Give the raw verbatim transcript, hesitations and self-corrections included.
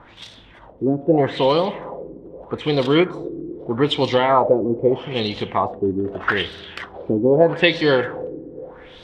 left in your soil, between the roots, the roots will dry out that location and you could possibly lose the tree. So go ahead and take your